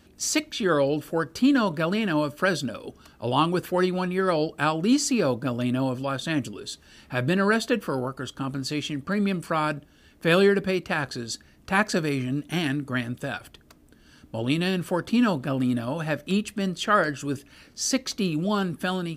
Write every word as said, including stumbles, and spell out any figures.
Six-year-old Fortino Galeno of Fresno, along with forty-one-year-old Alicio Galeno of Los Angeles, have been arrested for workers' compensation premium fraud, failure to pay taxes, tax evasion, and grand theft. Molina and Fortino Galeno have each been charged with sixty-one felony